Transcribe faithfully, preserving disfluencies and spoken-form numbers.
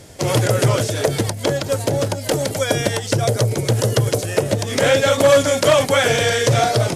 Meja